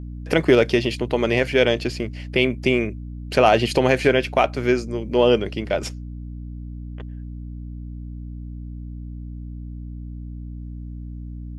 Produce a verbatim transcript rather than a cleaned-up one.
tranquilo, aqui a gente não toma nem refrigerante, assim. Tem, tem, sei lá, a gente toma refrigerante quatro vezes no, no ano aqui em casa.